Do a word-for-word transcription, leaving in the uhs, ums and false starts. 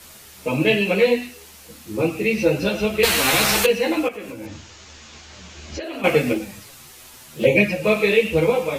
તમને મને મંત્રી, સંસદ સભ્ય, ધારાસભ્ય શેના માટે બનાવે? શેના માટે બનાવે? લેખા છપ્પા પહેરી ફરવા